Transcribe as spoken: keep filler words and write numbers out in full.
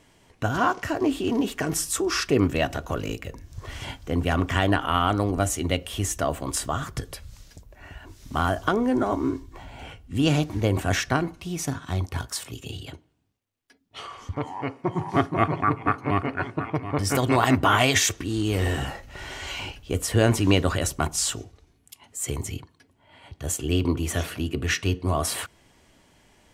Da kann ich Ihnen nicht ganz zustimmen, werter Kollege. Denn wir haben keine Ahnung, was in der Kiste auf uns wartet. Mal angenommen, wir hätten den Verstand dieser Eintagsfliege hier. Das ist doch nur ein Beispiel. Jetzt hören Sie mir doch erst mal zu. Sehen Sie, das Leben dieser Fliege besteht nur aus